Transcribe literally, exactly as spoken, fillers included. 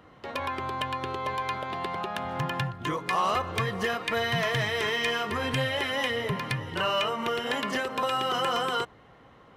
जो आप जपे अब रे नाम जपा